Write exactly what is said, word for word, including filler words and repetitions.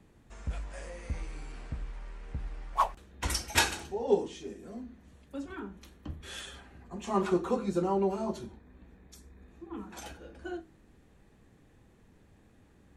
Bullshit, yo. What's wrong? I'm trying to cook cookies and I don't know how to. Come on, cook, cook.